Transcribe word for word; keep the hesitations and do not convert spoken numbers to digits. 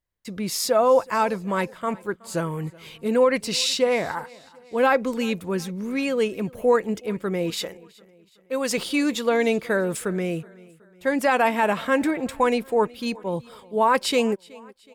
to be so out of my comfort zone in order to share what I believed was really important information. It was a huge learning curve for me. Turns out I had one hundred twenty-four people watching